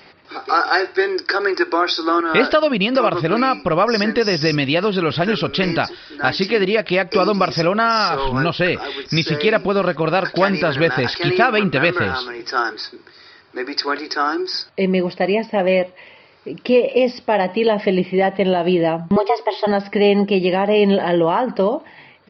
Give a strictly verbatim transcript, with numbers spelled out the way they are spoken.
He estado viniendo a Barcelona probablemente desde mediados de los años ochenta, así que diría que he actuado en Barcelona, no sé, ni siquiera puedo recordar cuántas veces, quizá veinte veces. Eh, me gustaría saber, ¿qué es para ti la felicidad en la vida? Muchas personas creen que llegar en, a lo alto